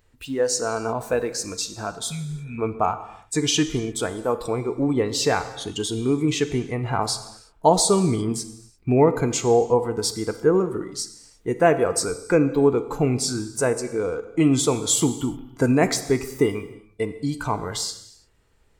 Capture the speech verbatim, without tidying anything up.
P S 啊，然后 FedEx 什么其他的，所以我们把这个 shipping 转移到同一个屋檐下，所以就是 moving shipping in-house also means more control over the speed of deliveries， 也代表着更多的控制在这个运送的速度。The next big thing in e-commerce